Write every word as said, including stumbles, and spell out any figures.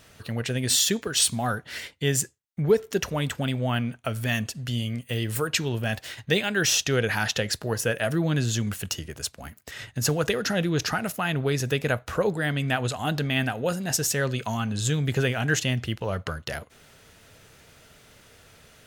working, which I think is super smart, is with the twenty twenty-one event being a virtual event, they understood at Hashtag Sports that everyone is Zoom fatigue at this point. And so what they were trying to do was trying to find ways that they could have programming that was on demand that wasn't necessarily on Zoom, because they understand people are burnt out.